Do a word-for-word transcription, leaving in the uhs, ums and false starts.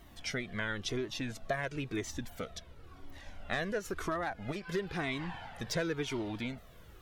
to treat Marin Cilic's badly blistered foot. And as the Croat wept in pain, the televisual audience